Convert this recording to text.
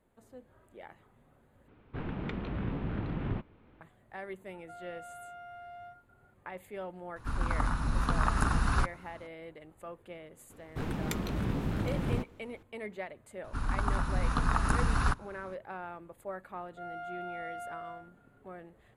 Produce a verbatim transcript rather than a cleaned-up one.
Yeah. Everything is just, I feel more clear, clear-headed and focused and um, in, in, in, energetic too. I know, like, when I was um, before college in the juniors, um, when